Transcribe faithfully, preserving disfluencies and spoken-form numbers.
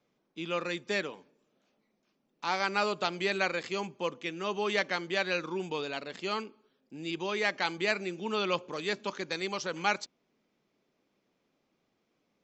y lo reitero, ha ganado también la región porque no voy a cambiar el rumbo de la región ni voy a cambiar ninguno de los proyectos que tenemos en marcha.